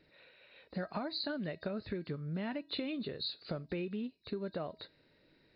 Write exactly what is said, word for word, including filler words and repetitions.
There are some that go through dramatic changes from baby to adult.